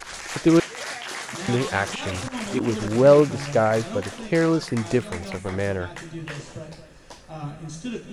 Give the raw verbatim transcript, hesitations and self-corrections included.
But there was no action. It was well disguised by the careless indifference of her manner.